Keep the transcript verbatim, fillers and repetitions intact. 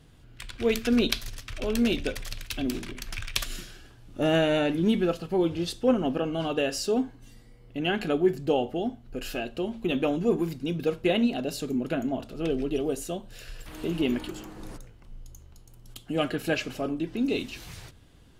Wait me, all made, and will be. Eh, gli inhibitor tra poco gli spawnano, però non adesso. E neanche la wave dopo. Perfetto. Quindi abbiamo due wave inhibitor pieni adesso che Morgana è morta. Sapete che vuol dire questo? Che il game è chiuso. Io ho anche il flash per fare un deep engage.